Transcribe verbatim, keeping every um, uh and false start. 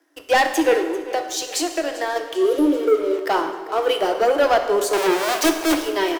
ವಿದ್ಯಾರ್ಥಿಗಳು ತಮ್ಮ ಶಿಕ್ಷಕರನ್ನ ಗೇರು ನೀಡುವ ಮೂಲಕ ಅವರಿಗೆ ಅಗೌರವ ತೋರಿಸೋದು ನಿಜಕ್ಕೂ ಹೀನಾಯ.